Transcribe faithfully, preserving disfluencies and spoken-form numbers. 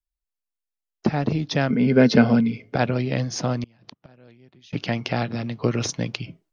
طرحی جمعی و جهانی برای انسانیت برای ریشه‌کن کردن گرسنگی